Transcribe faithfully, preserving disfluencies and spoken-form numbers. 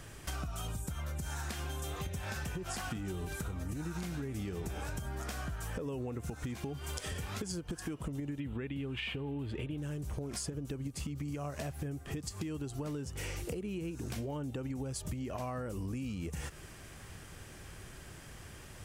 Pittsfield Community Radio. Hello, wonderful people. This is a Pittsfield Community Radio show, eighty-nine point seven W T B R F M Pittsfield, as well as eighty-eight point one W S B R Lee.